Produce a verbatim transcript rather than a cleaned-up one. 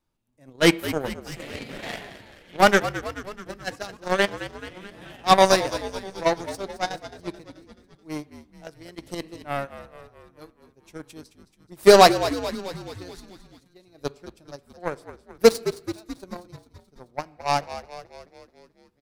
in Lake Forest. Wonderful. Doesn't that sound glorious? Hallelujah. Well, we're so glad that you can, we, as we indicated in our note to the churches, we feel like, like, like, like, like this is the beginning of the church in Lake Forest. This is testimony to the one body.